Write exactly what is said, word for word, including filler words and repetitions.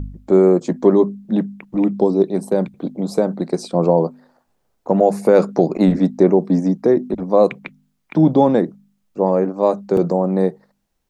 Tu peux, tu peux lui, lui- lui poser une simple, une simple question, genre comment faire pour éviter l'obésité. Il va tout donner. Genre, il va te donner